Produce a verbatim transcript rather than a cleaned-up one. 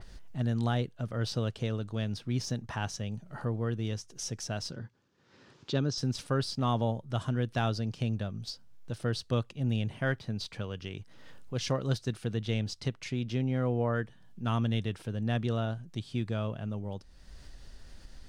and in light of Ursula K. Le Guin's recent passing, her worthiest successor. Jemison's first novel, The Hundred Thousand Kingdoms, the first book in the Inheritance trilogy, was shortlisted for the James Tiptree Junior Award, nominated for the Nebula, the Hugo, and the World.